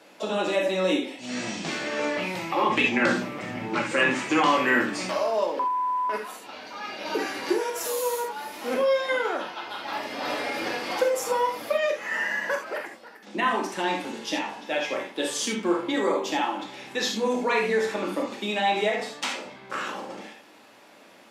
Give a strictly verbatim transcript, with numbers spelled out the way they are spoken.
So known as Anthony Lee. I'm a big nerd. My friends, they're all nerds. Oh. That's not fair. That's not fair. Now it's time for the challenge. That's right, the superhero challenge. This move right here is coming from P ninety X.